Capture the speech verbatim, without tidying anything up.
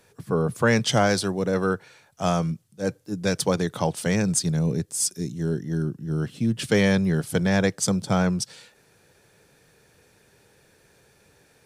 for a franchise or whatever. Um, that that's why they're called fans. You know, it's you're you're you're a huge fan. You're a fanatic sometimes.